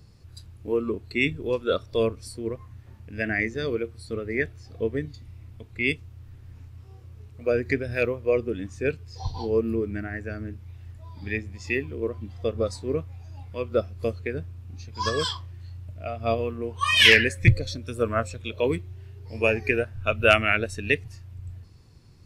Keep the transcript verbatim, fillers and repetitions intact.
واقول له اوكي، وابدا اختار الصوره اللي انا عايزها، ولكن الصوره ديت اوبن. اوكي، وبعد كده هروح برضو الانسيرت واقول له ان انا عايز اعمل بليس ديسيل، واروح مختار بقى الصوره وابدا احطها كده بالشكل دوت. هقول له رياليستيك عشان تظهر معايا بشكل قوي، وبعد كده هبدا اعمل عليها سيلكت